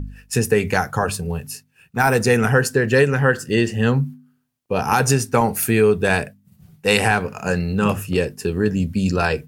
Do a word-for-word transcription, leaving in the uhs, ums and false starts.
since they got Carson Wentz. Now that Jalen Hurts there, Jalen Hurts is him, but I just don't feel that they have enough yet to really be like